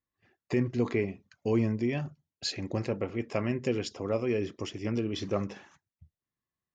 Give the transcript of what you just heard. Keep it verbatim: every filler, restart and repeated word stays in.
Templo que, hoy en día, se encuentra perfectamente restaurado y a disposición del visitante.